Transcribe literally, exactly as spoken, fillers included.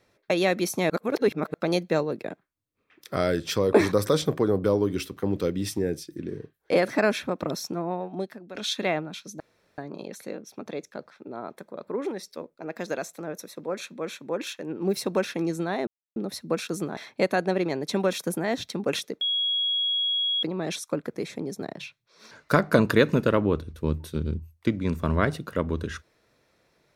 я объясняю, как в воздухе могу понять биологию. А человек уже достаточно понял биологию, чтобы кому-то объяснять? Или... Это хороший вопрос, но мы как бы расширяем наше знание. Если смотреть как на такую окружность, то она каждый раз становится все больше, больше, больше. Мы все больше не знаем, но все больше знаем. И это одновременно. Чем больше ты знаешь, тем больше ты понимаешь, сколько ты еще не знаешь. Как конкретно это работает? Вот ты биоинформатик, работаешь